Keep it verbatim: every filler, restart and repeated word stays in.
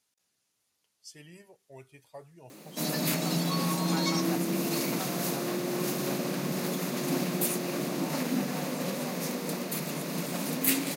Ses livres ont été traduits en français.